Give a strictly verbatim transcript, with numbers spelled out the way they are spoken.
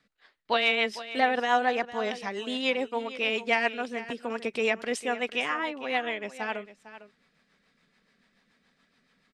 Pues la verdad ahora ya puedes salir, es como que ya no sentís como que aquella presión de que, ay, voy a regresar.